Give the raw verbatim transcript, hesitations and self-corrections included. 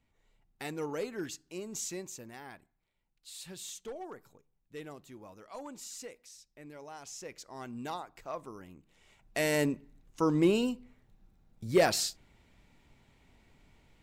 And the Raiders in Cincinnati, historically, they don't do well. They're oh and six in their last six on not covering. And for me, yes,